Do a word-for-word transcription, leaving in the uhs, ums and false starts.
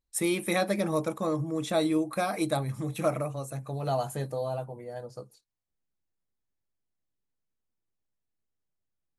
Sí, fíjate que nosotros comemos mucha yuca y también mucho arroz, o sea, es como la base de toda la comida de nosotros.